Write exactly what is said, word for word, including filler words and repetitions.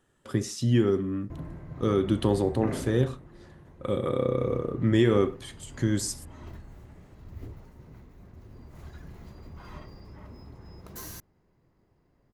J'apprécie euh, euh, de temps en temps le faire, euh, mais euh, que